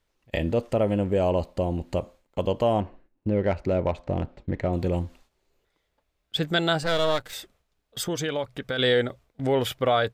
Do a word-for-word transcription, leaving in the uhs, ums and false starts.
En ole tarvinnut vielä aloittaa, mutta katsotaan Newcastleen vastaan, että mikä on tilanne. Sitten mennään seuraavaksi susilokkipeliin Wolves Brighton.